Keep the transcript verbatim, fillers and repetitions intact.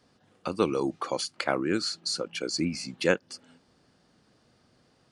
Other low-cost carriers, such as easyJet.